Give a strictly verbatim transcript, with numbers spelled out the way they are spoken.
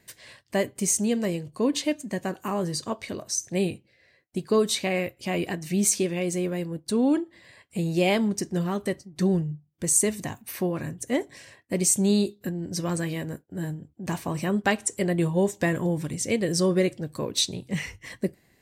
Dat, het is niet omdat je een coach hebt dat dan alles is opgelost. Nee, die coach gaat je, ga je advies geven, ga je zeggen wat je moet doen en jij moet het nog altijd doen. Besef dat op voorhand. Hè? Dat is niet een, zoals dat je een, een dafalgan pakt en dat je hoofdpijn over is. Hè? Dat, zo werkt een coach niet. De